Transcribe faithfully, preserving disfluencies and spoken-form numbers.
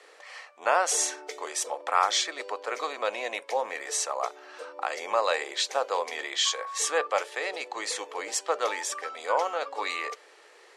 Nas, koji smo prašili po trgovima, nije ni pomirisala, a imala je i šta da omiriše. Sve parfemi koji su poispadali iz kamiona koji je...